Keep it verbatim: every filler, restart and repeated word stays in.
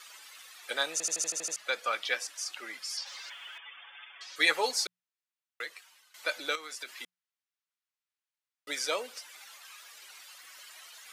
an ancestor that digests grease. We have also a trick that lowers the pH. Result